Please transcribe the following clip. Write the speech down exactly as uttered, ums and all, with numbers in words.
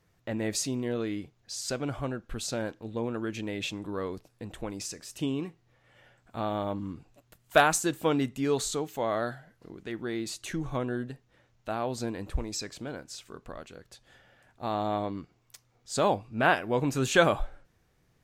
and they've seen nearly seven hundred percent loan origination growth in twenty sixteen. Um, fastest funded deal so far, they raised two hundred thousand in twenty-six minutes for a project. Um, so, Matt, welcome to the show.